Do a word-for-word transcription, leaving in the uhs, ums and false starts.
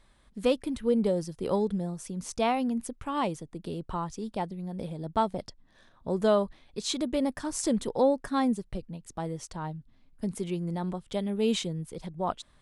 Vacant windows of the old mill seemed staring in surprise at the gay party gathering on the hill above it, although it should have been accustomed to all kinds of picnics by this time, considering the number of generations it had watched.